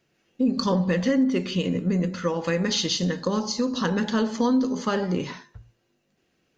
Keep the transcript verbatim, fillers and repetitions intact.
Inkompetenti kien min ipprova jmexxi xi negozju bħal Metal Fond u fallih.